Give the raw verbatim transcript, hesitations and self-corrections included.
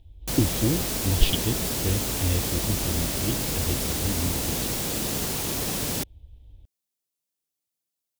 Au fond, l'architecte sert à être en conformité avec la réglementation.